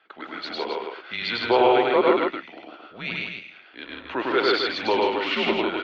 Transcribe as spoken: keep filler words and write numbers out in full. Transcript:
with his love, he's involving other people. We, in professing his love for Schumann,